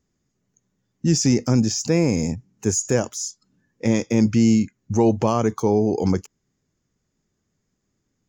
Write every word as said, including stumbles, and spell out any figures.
you see, understand the steps and, and be robotical or mechanical.